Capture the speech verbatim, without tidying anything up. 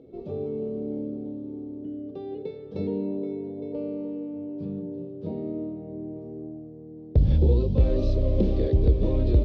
Улыбайся, как ты будешь.